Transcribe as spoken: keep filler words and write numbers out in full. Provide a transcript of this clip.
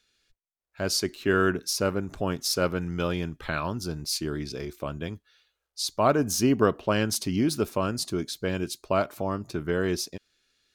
has secured seven point seven million pounds in Series A funding. Spotted Zebra plans to use the funds to expand its platform to various